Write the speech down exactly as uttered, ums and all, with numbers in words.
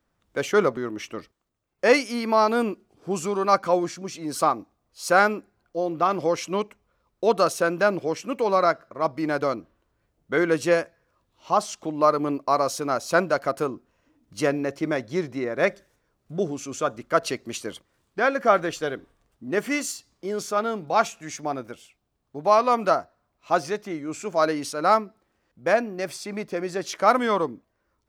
Ve şöyle buyurmuştur. Ey imanın huzuruna kavuşmuş insan, sen ondan hoşnut, o da senden hoşnut olarak Rabbine dön. Böylece has kullarımın arasına sen de katıl, cennetime gir diyerek bu hususa dikkat çekmiştir. Değerli kardeşlerim, nefis insanın baş düşmanıdır. Bu bağlamda Hazreti Yusuf Aleyhisselam, ben nefsimi temize çıkarmıyorum,